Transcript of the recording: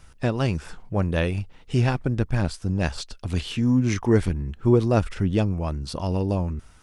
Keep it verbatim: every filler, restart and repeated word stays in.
At length, one day, he happened to pass the nest of a huge griffin who had left her young ones all alone.